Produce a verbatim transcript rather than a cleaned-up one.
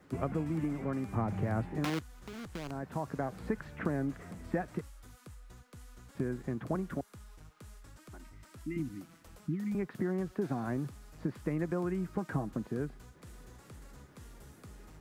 of the Leading Learning Podcast, and and I talk about six trends set to in twenty twenty, namely learning experience design, sustainability for conferences,